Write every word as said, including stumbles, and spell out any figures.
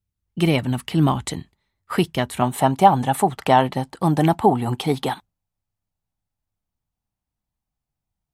greven av Kilmartin, skickat från femtioandra fotgardet under Napoleonkrigen.